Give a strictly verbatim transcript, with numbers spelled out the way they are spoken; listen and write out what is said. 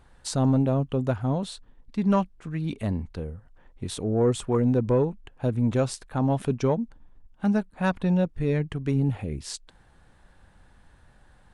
summoned out of the house, did not re-enter. His oars were in the boat, having just come off a job, and the captain appeared to be in haste.